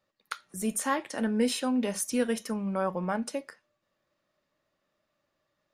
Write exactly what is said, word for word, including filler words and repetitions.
Sie zeigt eine Mischung der Stilrichtungen Neuromantik,